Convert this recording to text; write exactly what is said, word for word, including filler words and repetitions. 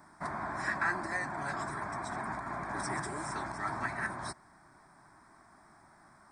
And then my other interest, you see, it all filmed around my house.